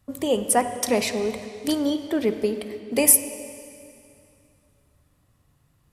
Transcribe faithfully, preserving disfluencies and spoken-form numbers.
the exact threshold, we need to repeat this